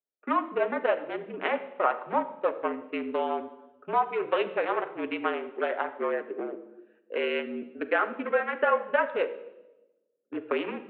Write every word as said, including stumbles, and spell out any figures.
כמו באמת האלמנטים אקסטרה, כמו סטוקהולם סינדרום, כמו כאילו דברים שהיום אנחנו יודעים עליהם, אולי אז לא ידעו. וגם כאילו באמת העובדה שלפעמים